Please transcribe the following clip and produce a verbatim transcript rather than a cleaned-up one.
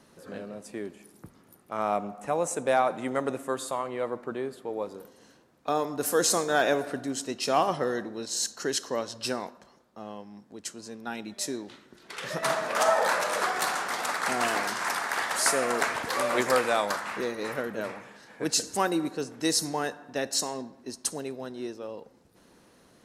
Man, that's huge. Um, tell us about, do you remember the first song you ever produced? What was it? Um, the first song that I ever produced that y'all heard was Crisscross Jump, um, which was in ninety-two. um, so uh, We've heard that one. Yeah, we heard that one. Which is funny because this month, that song is twenty-one years old.